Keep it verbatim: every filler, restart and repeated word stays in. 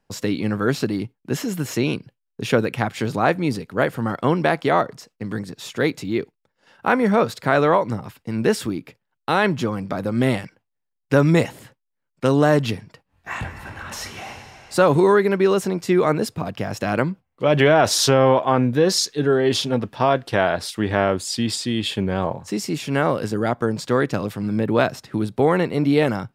State University, this is The Scene, the show that captures live music right from our own backyards and brings it straight to you. I'm your host, Kyler Altenhoff, and this week, I'm joined by the man, the myth, the legend, Adam Vanassier. So who are we going to be listening to on this podcast, Adam? Glad you asked. So on this iteration of the podcast, we have CeCe Chanel. CeCe Chanel is a rapper and storyteller from the Midwest who was born in Indiana